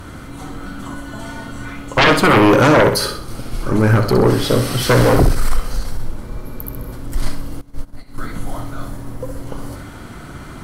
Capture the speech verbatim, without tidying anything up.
Oh, it's already out. I may have to order some for someone.